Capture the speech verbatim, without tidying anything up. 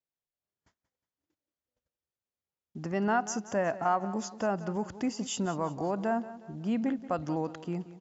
двенадцатое августа двухтысячного года гибель подлодки